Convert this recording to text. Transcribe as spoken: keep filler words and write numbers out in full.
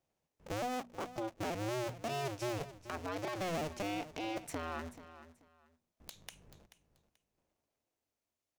Àbájáde rẹ̀ jẹ́ ẹ̀ta.